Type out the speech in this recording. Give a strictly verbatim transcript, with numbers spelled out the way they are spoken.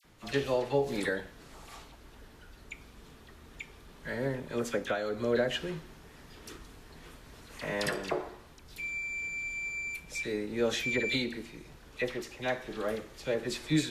digital voltmeter. Right here, it looks like diode mode actually. And see, you'll should get a beep if you, if it's connected right. So if it's fuse